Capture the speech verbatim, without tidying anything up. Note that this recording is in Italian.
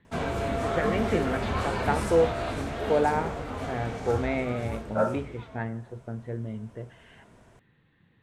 Specialmente in una città tanto piccola eh, come, come Liechtenstein sostanzialmente.